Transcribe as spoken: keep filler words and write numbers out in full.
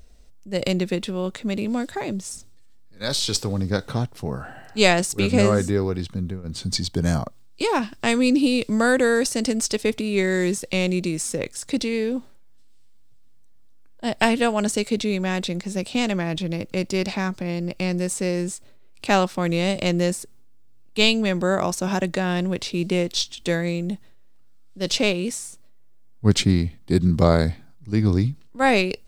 the individual committing more crimes. And that's just the one he got caught for. Yes, we because... We have no idea what he's been doing since he's been out. Yeah, I mean, he murder sentenced to fifty years and you do six. Could you... I, I don't want to say could you imagine, because I can't imagine it. It did happen, and this is California, and this gang member also had a gun, which he ditched during the chase. Which he didn't buy legally. Right.